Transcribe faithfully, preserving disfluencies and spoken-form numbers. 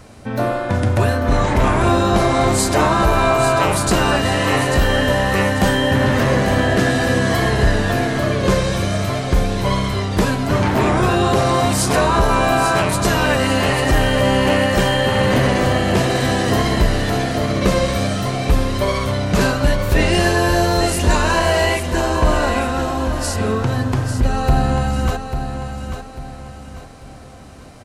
When the world stops turning, when the world stops turning, well, it feels like the world is slowing down.